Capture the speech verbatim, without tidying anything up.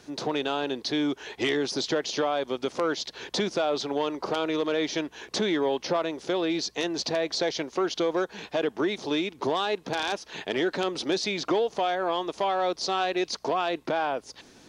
twenty-nine and two. Here's the stretch drive of the first two thousand one Crown Elimination two-year-old trotting fillies. Ends tag session first over, had a brief lead, Glide Path, and here comes Missy's Goldfire on the far outside. It's Glide Path.